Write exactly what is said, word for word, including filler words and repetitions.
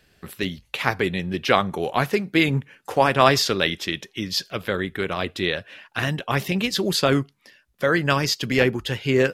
of the cabin in the jungle, I think being quite isolated is a very good idea. And I think it's also very nice to be able to hear